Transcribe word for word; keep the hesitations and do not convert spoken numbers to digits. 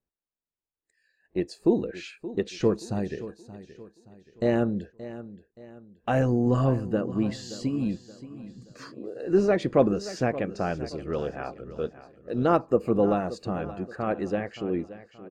It's foolish, it's short-sighted. And I love that we see, this is actually probably the second time this has really happened, but not the, for the last time. Ducat is actually